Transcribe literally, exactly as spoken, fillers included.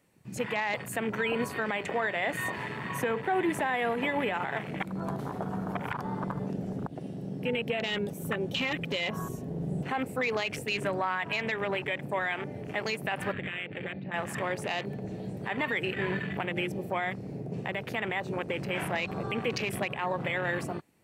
to get some greens for my tortoise. So produce aisle, here we are. Gonna get him some cactus. Humphrey likes these a lot, and they're really good for him. At least that's what the guy at the reptile store said. I've never eaten one of these before. I can't imagine what they taste like. I think they taste like aloe vera or something.